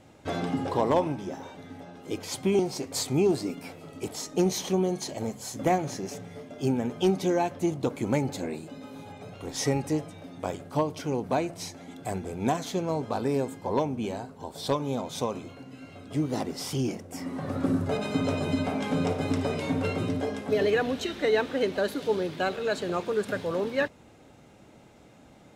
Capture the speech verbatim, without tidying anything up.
Colombia. Experience its music, its instruments and its dances in an interactive documentary presented by Cultural Bites and the National Ballet of Colombia of Sonia Osorio. You gotta see it. Me alegra mucho que hayan presentado su documental relacionado con nuestra Colombia.